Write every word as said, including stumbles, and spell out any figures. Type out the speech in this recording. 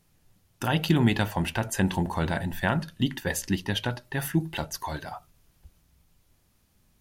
Drei Kilometer vom Stadtzentrum Kolda entfernt liegt westlich der Stadt der Flugplatz Kolda.